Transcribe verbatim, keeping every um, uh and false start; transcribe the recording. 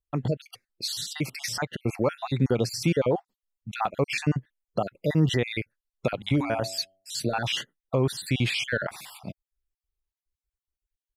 on-public safety sector as well, you can go to co.ocean.nj.us slash OC Sheriff.